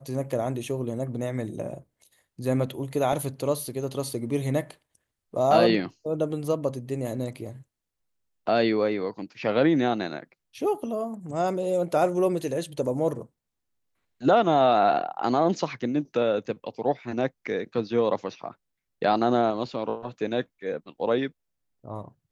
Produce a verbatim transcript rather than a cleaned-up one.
هناك كان عندي شغل هناك بنعمل آه، زي ما تقول كده، عارف التراس كده، تراس كبير هناك. ايوه فكنا بنظبط الدنيا هناك يعني. ايوه ايوه، كنتوا شغالين يعني هناك. شغل اه، هعمل ايه وانت عارف لقمة العيش بتبقى مرة. لا انا انا انصحك ان انت تبقى تروح هناك كزياره فسحه. يعني انا مثلا رحت هناك من قريب، اه